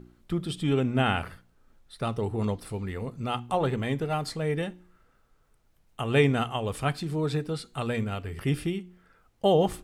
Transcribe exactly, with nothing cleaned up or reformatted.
toe te sturen naar, staat er gewoon op het formulier hoor, naar alle gemeenteraadsleden, alleen naar alle fractievoorzitters, alleen naar de Griffie, of